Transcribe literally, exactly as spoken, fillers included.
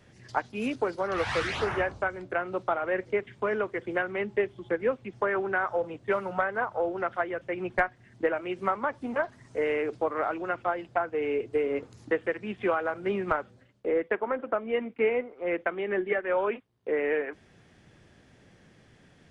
Aquí, pues bueno, los peritos ya están entrando para ver qué fue lo que finalmente sucedió, si fue una omisión humana o una falla técnica de la misma máquina, eh, por alguna falta de, de, de servicio a las mismas. Eh, te comento también que eh, también el día de hoy... Eh,